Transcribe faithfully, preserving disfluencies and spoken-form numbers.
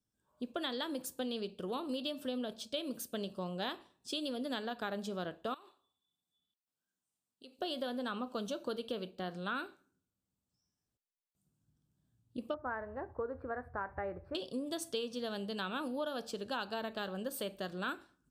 இப்போ நல்லா மிக்ஸ் பண்ணி விட்டுருவோம். மீடியம் ஃப்ளேமில் வச்சுட்டே மிக்ஸ் பண்ணிக்கோங்க. சீனி வந்து நல்லா கரைஞ்சி வரட்டும். இப்போ இதை வந்து நம்ம கொஞ்சம் கொதிக்க விட்டுடலாம். இப்போ பாருங்கள் கொதிச்சு வர ஸ்டார்ட் ஆகிடுச்சு. இந்த ஸ்டேஜில் வந்து நாம் ஊற வச்சுருக்க அகார் அகார் வந்து சேர்த்துடலாம்.